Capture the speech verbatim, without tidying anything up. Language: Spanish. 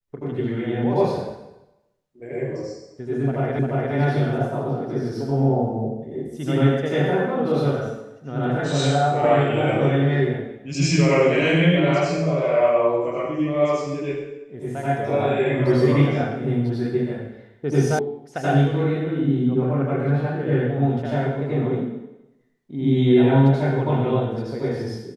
porque yo vivía en Bosa. Lejos. Desde el Parque, el Parque Nacional hasta Bosa, pues es como, eh, si no hay cerca, con dos horas. No, no, no, una hora y media. Y si si lo tienen, gracias a la alternativa siguiente. Exacto, en Bucerica, en Bucerica. Entonces salí corriendo y iba por el Parque Nacional, y había como un charco que no vi. Y era un charco con lodo, entonces pues